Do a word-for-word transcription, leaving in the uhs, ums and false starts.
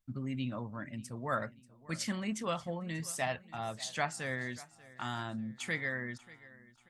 bleeding over into work, which can lead to a whole new set of stressors, um, triggers,